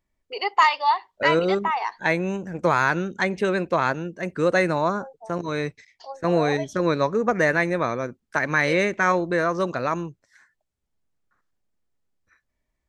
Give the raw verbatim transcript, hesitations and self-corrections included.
Bị đứt tay cơ á? Ai bị đứt Ừ, tay à? anh thằng Toán, anh chơi với thằng Toán, anh cứa tay nó, Ôi dồi, xong rồi ôi xong dồi rồi ôi. xong rồi nó cứ bắt đèn anh ấy, bảo là tại mày ấy, tao bây giờ tao rông cả năm.